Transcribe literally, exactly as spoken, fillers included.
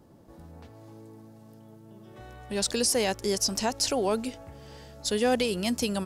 Och jag skulle säga att i ett sånt här tråg så gör det ingenting om